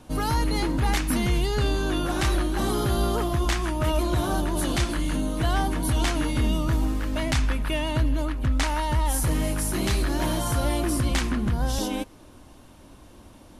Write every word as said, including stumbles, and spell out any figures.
Running back to you. Making love to you. Love to you. Baby girl, know you're mine. Sexy love. Sexy love.